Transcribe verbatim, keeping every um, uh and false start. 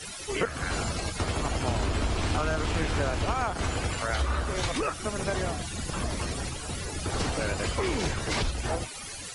I'll never finish that. Ah! Crap. Come in the video.